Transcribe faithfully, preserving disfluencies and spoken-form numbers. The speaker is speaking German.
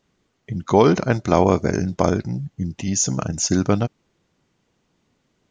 In Gold ein blauer Wellenbalken, in diesem ein silberner